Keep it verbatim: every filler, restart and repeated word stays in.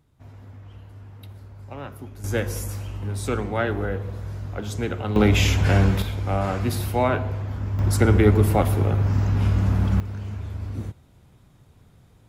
I don't know, I feel possessed in a certain way where I just need to unleash, and uh, this fight is going to be a good fight for that.